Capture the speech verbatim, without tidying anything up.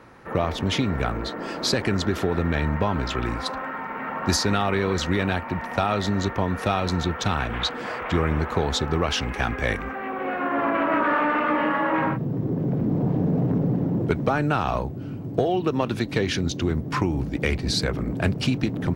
aircraft machine guns, seconds before the main bomb is released. This scenario is reenacted thousands upon thousands of times during the course of the Russian campaign. But by now, all the modifications to improve the eighty-seven and keep it completely